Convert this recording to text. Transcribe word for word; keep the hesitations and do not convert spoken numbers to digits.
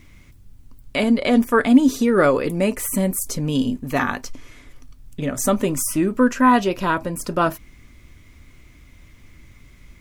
And and for any hero, it makes sense to me that, you know, something super tragic happens to Buffy.